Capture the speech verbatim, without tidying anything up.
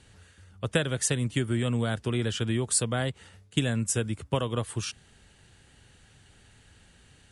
A tervek szerint jövő januártól élesedő jogszabály kilencedik paragrafus